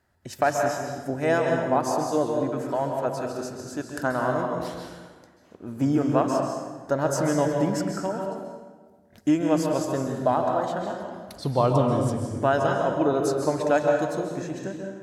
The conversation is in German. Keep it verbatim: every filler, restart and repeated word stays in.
Ich weiß nicht, woher und was und so, also liebe Frauen, falls euch das interessiert, keine Ahnung, wie und was. Dann hat sie mir noch Dings gekauft, irgendwas, was den Bart weicher macht. So balsammäßig. Balsam, aber Bruder, dazu komme ich gleich noch dazu, Geschichte.